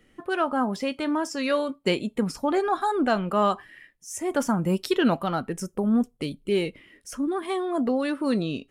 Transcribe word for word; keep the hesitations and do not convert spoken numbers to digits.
プロが教えてますよって言っても、それの判断が生徒さんできるのかなってずっと思っていて、その辺はどういうふうに